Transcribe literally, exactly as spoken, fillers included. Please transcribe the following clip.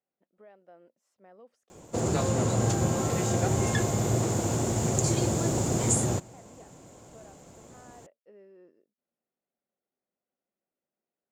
Brandon Smelowski. För att de här uh,